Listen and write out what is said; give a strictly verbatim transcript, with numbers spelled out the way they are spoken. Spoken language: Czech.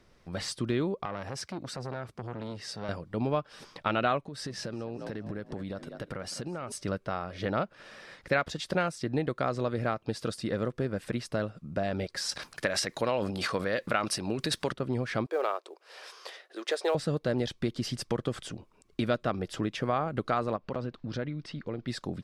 ve studiu, ale hezky usazená v pohodlí svého domova a na dálku si se mnou tedy bude povídat teprve sedmnáctiletá žena, která před čtrnácti dny dokázala vyhrát mistrovství Evropy ve freestyle B M X, které se konalo v Mnichově v rámci multisportovního šampionátu. Zúčastnilo se ho téměř pět tisíc sportovců. Iveta Miculičová dokázala porazit úřadující olympijskou